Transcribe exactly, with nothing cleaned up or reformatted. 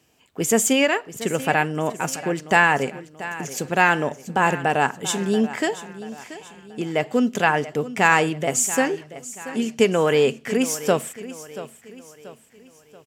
Questa sera ce lo faranno ascoltare il soprano Barbara Schlink, il contralto Kai Wessel, il tenore Christoph